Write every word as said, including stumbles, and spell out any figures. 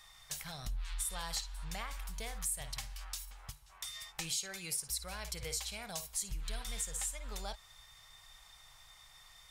com slash Mac Dev Center. Be sure you subscribe to this channel so you don't miss a single episode.